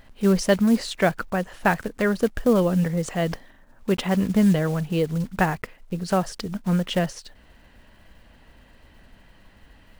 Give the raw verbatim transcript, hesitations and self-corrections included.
he was suddenly struck by the fact that there was a pillow under his head, which hadn't been there when he had leant back, exhausted, on the chest.